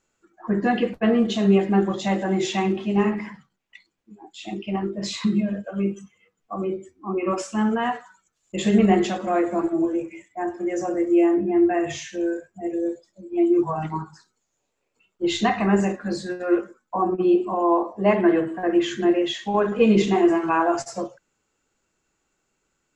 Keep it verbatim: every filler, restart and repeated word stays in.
hogy tulajdonképpen nincsen miért megbocsájtani senkinek, mert senki nem tesz semmi olyat, amit, amit, ami rossz lenne, és hogy minden csak rajta múlik. Tehát, hogy ez ad egy ilyen, ilyen belső erőt, egy ilyen nyugalmat. És nekem ezek közül, ami a legnagyobb felismerés volt, én is nehezen választottam